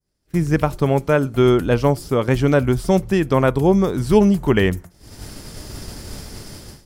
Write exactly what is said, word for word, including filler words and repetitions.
Directrice départementale de l'Agence régionale de santé dans la Drôme, Zour Nicolet.